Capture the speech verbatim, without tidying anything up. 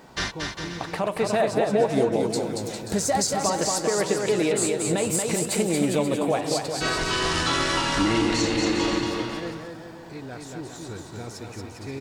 Cut off his head. What more do you want? Possessed by the spirit of Ilias, Mace continues on the quest. Mace est la source d'insécurité